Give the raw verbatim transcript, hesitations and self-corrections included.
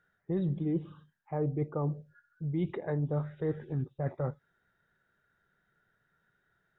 His beliefs have become weak and the faith in Saturn.